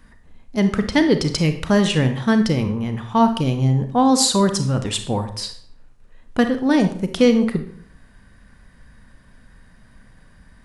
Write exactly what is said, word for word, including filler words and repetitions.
and pretended to take pleasure in hunting and hawking and all sorts of other sports. But at length the king could